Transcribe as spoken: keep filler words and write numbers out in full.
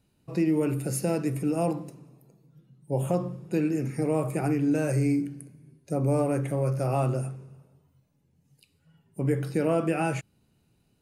والفساد في الأرض وخط الانحراف عن الله تبارك وتعالى. وباقتراب عاشوراء